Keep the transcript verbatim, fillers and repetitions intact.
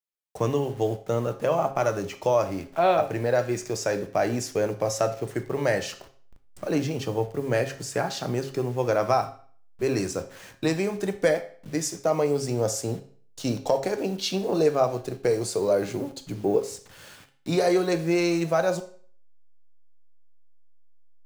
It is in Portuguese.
Quando, voltando até a parada de corre, ah. a primeira vez que eu saí do país foi ano passado que eu fui pro México. Falei, gente, eu vou pro México, você acha mesmo que eu não vou gravar? Beleza. Levei um tripé desse tamanhozinho assim, que qualquer ventinho eu levava o tripé e o celular junto, de boas. E aí eu levei várias